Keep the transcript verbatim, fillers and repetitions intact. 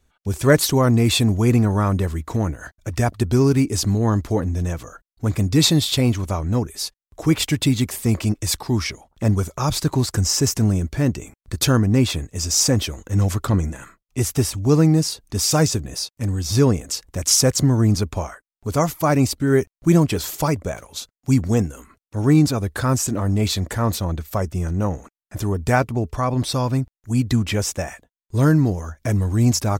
With threats to our nation waiting around every corner, adaptability is more important than ever. When conditions change without notice, quick strategic thinking is crucial. And with obstacles consistently impending, determination is essential in overcoming them. It's this willingness, decisiveness, and resilience that sets Marines apart. With our fighting spirit, we don't just fight battles, we win them. Marines are the constant our nation counts on to fight the unknown. And through adaptable problem solving, we do just that. Learn more at marines dot